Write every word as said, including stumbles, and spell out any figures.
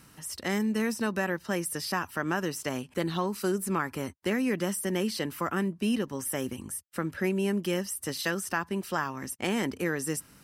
And there's no better place to shop for Mother's Day than Whole Foods Market. They're your destination for unbeatable savings, from premium gifts to show-stopping flowers and irresistible